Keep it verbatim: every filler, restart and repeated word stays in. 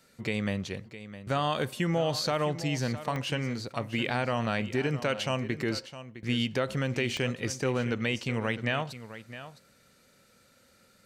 game engine. There are a few more subtleties and functions of the add-on I didn't touch on because the documentation is still in the making right now.